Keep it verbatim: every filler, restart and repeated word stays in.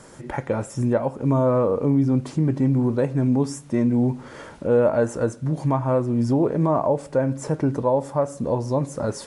Die Packers, die sind ja auch immer irgendwie so ein Team, mit dem du rechnen musst, den du äh, als, als Buchmacher sowieso immer auf deinem Zettel drauf hast und auch sonst als